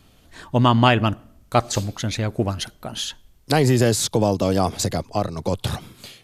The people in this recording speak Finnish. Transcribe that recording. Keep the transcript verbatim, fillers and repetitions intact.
oman maailman katsomuksensa ja kuvansa kanssa. Näin siis Esko Valtaoja sekä Arno Kotro.